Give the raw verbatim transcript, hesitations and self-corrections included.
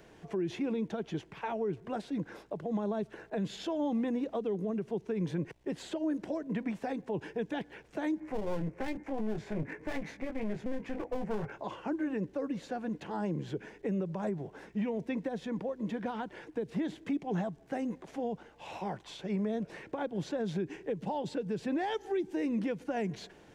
for his healing touch, his power, his blessing upon my life, and so many other wonderful things. And it's so important to be thankful. In fact, thankful and thankfulness and thanksgiving is mentioned over one hundred thirty-seven times in the Bible. You don't think that's important to God? That his people have thankful hearts. Amen. The Bible says, and Paul said this, in everything give thanks.